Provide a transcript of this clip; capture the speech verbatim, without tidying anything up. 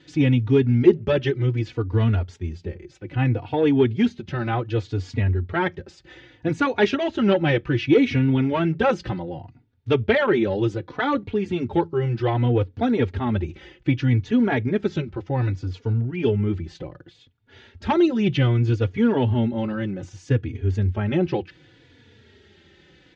see any good mid-budget movies for grown-ups these days, the kind that Hollywood used to turn out just as standard practice. And so I should also note my appreciation when one does come along. The Burial is a crowd-pleasing courtroom drama with plenty of comedy, featuring two magnificent performances from real movie stars. Tommy Lee Jones is a funeral home owner in Mississippi who's in financial trouble.